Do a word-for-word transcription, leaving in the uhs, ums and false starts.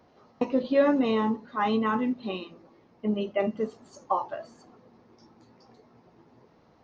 I could hear a man crying out in pain in the dentist's office.